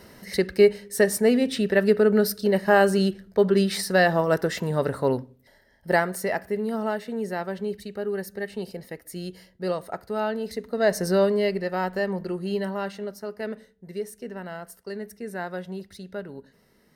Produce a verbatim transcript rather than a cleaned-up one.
chřipky se s největší pravděpodobností nachází poblíž svého letošního vrcholu. V rámci aktivního hlášení závažných případů respiračních infekcí bylo v aktuální chřipkové sezóně k devátému druhého nahlášeno celkem dvě stě dvanáct klinicky závažných případů.